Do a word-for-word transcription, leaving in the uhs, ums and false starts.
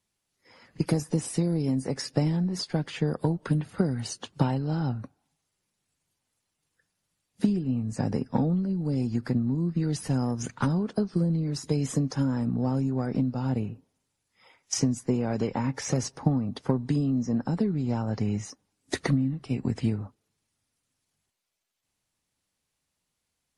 because the Syrians expand the structure opened first by love. Feelings are the only way you can move yourselves out of linear space and time while you are in body, since they are the access point for beings in other realities to communicate with you.